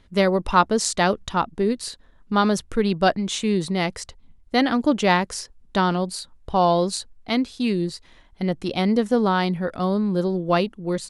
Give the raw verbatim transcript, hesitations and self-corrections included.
There were Papa's stout top boots, Mama's pretty buttoned shoes next, then Uncle Jack's, Donald's, Paul's, and Hugh's, and at the end of the line her own little white worsted